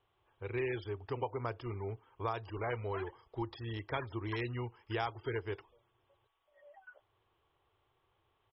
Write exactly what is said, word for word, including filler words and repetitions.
rezve kutongwa kwematunhu vaJuly Moyo kuti kanzuru yenyu yakuferefetwa?